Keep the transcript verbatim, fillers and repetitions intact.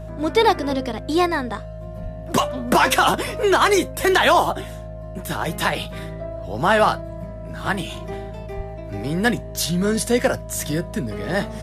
モテなくなるから嫌なんだ。バ、バカ！何言ってんだよ！大体、お前は、何？みんなに自慢したいから付き合ってんだか？